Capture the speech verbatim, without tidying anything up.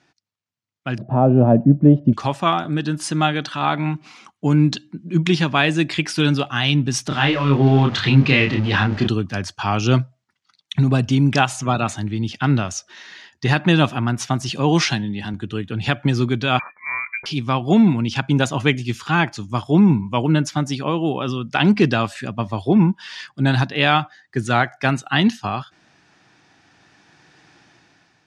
als Page halt üblich, die Koffer mit ins Zimmer getragen. Und üblicherweise kriegst du dann so ein bis drei Euro Trinkgeld in die Hand gedrückt als Page. Nur bei dem Gast war das ein wenig anders. Der hat mir dann auf einmal einen zwanzig-Euro-Schein in die Hand gedrückt. Und ich habe mir so gedacht, okay, warum? Und ich habe ihn das auch wirklich gefragt, so warum? Warum denn zwanzig Euro? Also danke dafür, aber warum? Und dann hat er gesagt, ganz einfach,